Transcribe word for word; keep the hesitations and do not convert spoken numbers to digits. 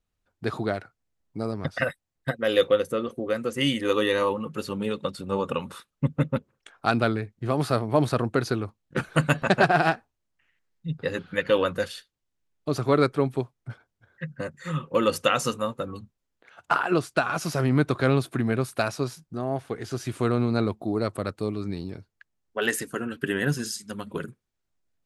de jugar, nada más. Ándale, cuando estábamos jugando así y luego llegaba uno presumido con su nuevo trompo. Ándale, y vamos a, vamos a rompérselo. Ya se tenía que aguantar. Vamos a jugar de trompo. O los tazos, ¿no? También. Ah, los tazos, a mí me tocaron los primeros tazos. No, fue, esos sí fueron una locura para todos los niños. ¿Cuáles se fueron los primeros? Eso sí no me acuerdo.